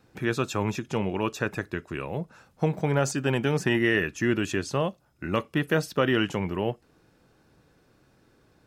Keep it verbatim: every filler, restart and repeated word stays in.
올림픽에서 정식 종목으로 채택됐고요. 홍콩이나 시드니 등 세계 주요 도시에서 럭비 페스티벌이 열 정도로